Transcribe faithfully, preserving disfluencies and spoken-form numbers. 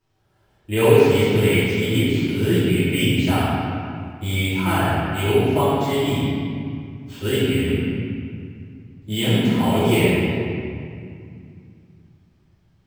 刘琦遂即死于壁上，以探流芳之意。词云：迎朝宴。